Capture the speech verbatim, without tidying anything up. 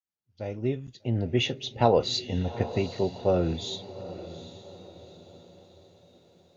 They lived in the bishop's palace in the Cathedral Close.